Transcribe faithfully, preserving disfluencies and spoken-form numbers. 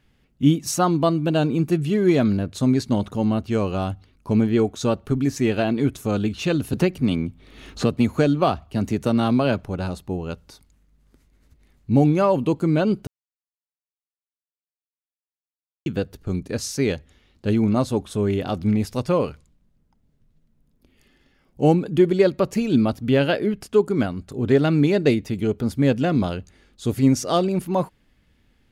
I samband med den intervju i ämnet som vi snart kommer att göra kommer vi också att publicera en utförlig källförteckning så att ni själva kan titta närmare på det här spåret. Många av dokumenten livet punkt se där Jonas också är administratör. Om du vill hjälpa till med att begära ut dokument och dela med dig till gruppens medlemmar så finns all information